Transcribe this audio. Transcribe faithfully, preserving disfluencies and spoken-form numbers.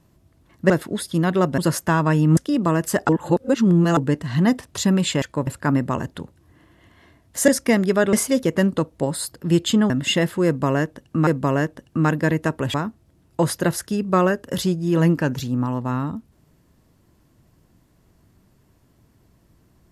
V Ústí nad Labem zastávají Městský balet se Olchovež měl být hned třemi šéfkovkami baletu. V Seském divadle ve světě tento post většinou šéfuje balet, balet Margarita Plešová, ostravský balet řídí Lenka Dřímalová,